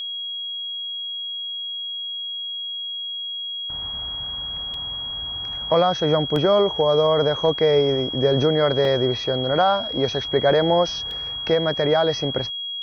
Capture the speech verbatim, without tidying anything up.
Hola, soy Joan Pujol, jugador de hockey del Júnior de División de Honor A, y os explicaremos qué material es imprescindible.